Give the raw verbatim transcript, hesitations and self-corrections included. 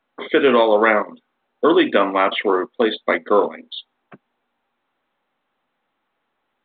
fitted all around. Early Dunlops were replaced by Girlings.